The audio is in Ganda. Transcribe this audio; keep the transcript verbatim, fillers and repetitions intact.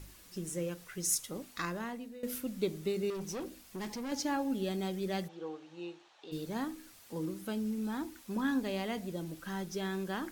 kkiriza ya Kristo abaali beefudde ebbereege nga tebakyawulira na biragiro bye. Era oluvannyuma Mwanga yalagira Mukaajanga